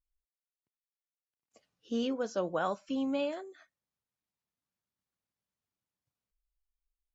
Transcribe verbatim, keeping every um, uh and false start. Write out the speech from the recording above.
He was a wealthy man?